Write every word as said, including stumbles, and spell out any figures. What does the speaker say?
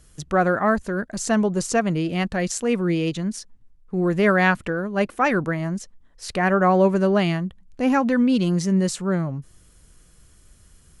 His brother Arthur assembled the seventy anti-slavery agents, who were thereafter, like firebrands, scattered all over the land. They held their meetings in this room.